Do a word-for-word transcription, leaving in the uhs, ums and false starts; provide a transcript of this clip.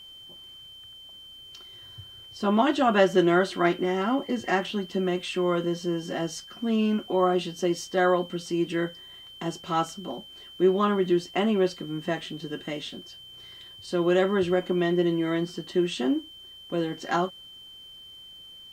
So my job as the nurse right now is actually to make sure this is as clean, or I should say sterile procedure as possible. We want to reduce any risk of infection to the patient. So whatever is recommended in your institution, whether it's alcohol,